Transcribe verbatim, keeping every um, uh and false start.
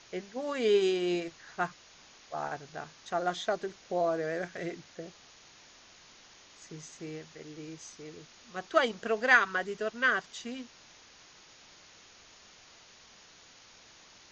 E lui, ah, guarda, ci ha lasciato il cuore veramente. Sì, sì, è bellissimo. Ma tu hai in programma di tornarci?